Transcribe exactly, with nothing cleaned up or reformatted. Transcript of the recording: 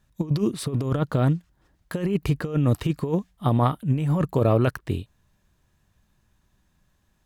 ᱩᱫᱩᱜ ᱥᱚᱫᱚᱨ ᱟᱠᱟᱱ ᱠᱟᱹᱨᱤ ᱴᱷᱤᱠᱟᱹ ᱱᱚᱛᱷᱤ ᱠᱚ ᱟᱢᱟᱜ ᱱᱮᱦᱚᱨ ᱠᱚᱨᱟᱣ ᱞᱟᱹᱠᱛᱤ ᱾